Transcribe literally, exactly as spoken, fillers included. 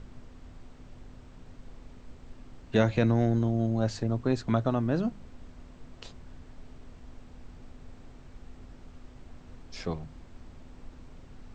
Pior que eu não, não, essa aí eu não conheço. Como é que é o nome mesmo? Show.